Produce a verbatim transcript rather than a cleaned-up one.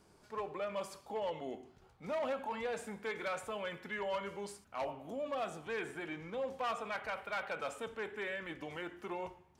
Problemas como não reconhece integração entre ônibus, algumas vezes ele não passa na catraca da C P T M do metrô,